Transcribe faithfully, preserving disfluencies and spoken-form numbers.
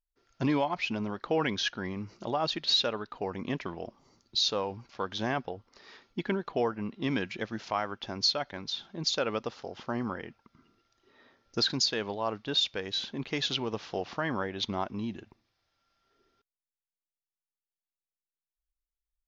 A new option in the recording screen allows you to set a recording interval. So, for example, you can record an image every five or ten seconds instead of at the full frame rate. This can save a lot of disk space in cases where the full frame rate is not needed.